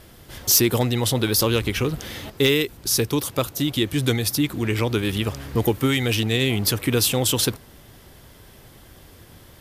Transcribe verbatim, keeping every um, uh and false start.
Ces grandes dimensions devaient servir à quelque chose. Et cette autre partie qui est plus domestique où les gens devaient vivre. Donc on peut imaginer une circulation sur cette